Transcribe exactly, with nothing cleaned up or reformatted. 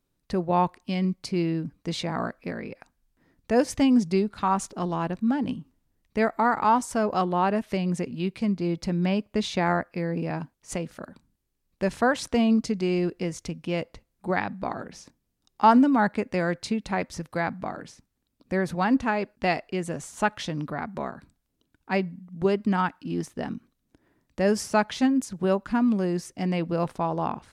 to walk into the shower area. Those things do cost a lot of money. There are also a lot of things that you can do to make the shower area safer. The first thing to do is to get grab bars. On the market, there are two types of grab bars. There's one type that is a suction grab bar. I would not use them. Those suctions will come loose and they will fall off.